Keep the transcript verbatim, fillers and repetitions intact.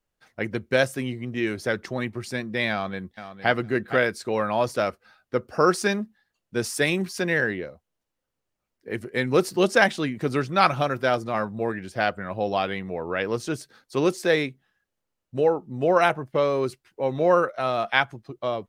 Like the best thing you can do is have twenty percent down and have a good credit score and all that stuff. The person, the same scenario. If and let's let's actually, because there's not a hundred thousand dollar mortgages happening a whole lot anymore, right? Let's just so let's say more more apropos or more uh, apropos, uh